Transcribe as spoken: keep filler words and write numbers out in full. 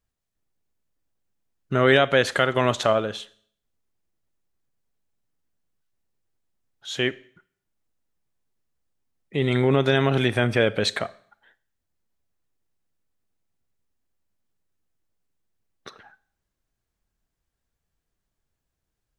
Me voy a ir a pescar con los chavales. Sí. Y ninguno tenemos licencia de pesca.